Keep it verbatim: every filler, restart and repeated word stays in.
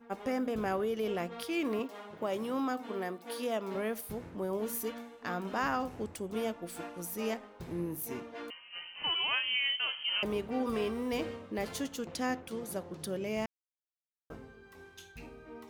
mapembe mawili, lakini kwa nyuma kuna mkia mrefu mweusi ambao hutumia kufukuzia nzi. Miguu minne na chuchu tatu za kutolea.